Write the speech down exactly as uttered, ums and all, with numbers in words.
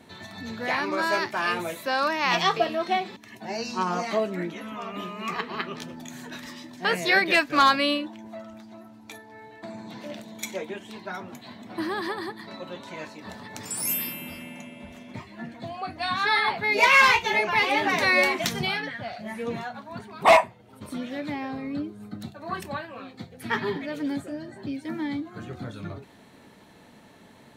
Grandma is so happy. Open, okay? That's your gift, Mommy. Yeah, just sit down. Put the chair, sit down. Oh my God! Yeah, get her present first. It's an amethyst. I've always wanted one. These are Valerie's. I've always wanted one. These are Vanessa's. These are mine. Where's your present, Mom?